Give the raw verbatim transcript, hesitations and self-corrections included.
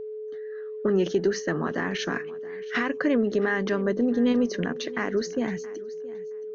اون یکی دوست مادر شوهر، هر کاری میگی من انجام بده میگی نمیتونم، چه عروسی هستی.